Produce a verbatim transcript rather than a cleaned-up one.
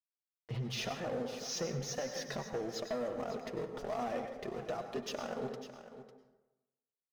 In Chile, same-sex couples are allowed to apply to adopt a child.